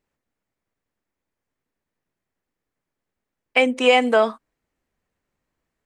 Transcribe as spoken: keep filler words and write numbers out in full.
Entiendo.